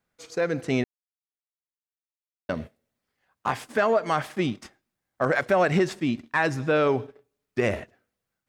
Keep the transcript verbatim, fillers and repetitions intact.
seventeen, I fell at my feet, or I fell at his feet as though dead.